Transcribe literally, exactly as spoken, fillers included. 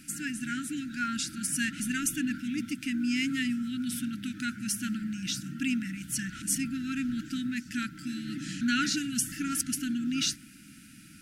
Sve iz razloga što se zdravstvene politike mijenjaju u odnosu na to kako je stanovništvo. Primjerice, svi govorimo o tome kako, nažalost, hrvatsko stanovništvo